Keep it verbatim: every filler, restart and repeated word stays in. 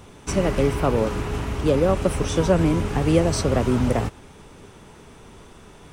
Ser d'aquell favor, i allò que forçosament havia de sobrevindre.